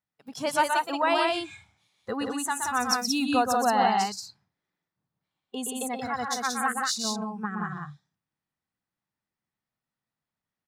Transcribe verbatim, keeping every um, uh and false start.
Because, because I think the way that we, that we sometimes view God's word is, is in a kind of transactional manner.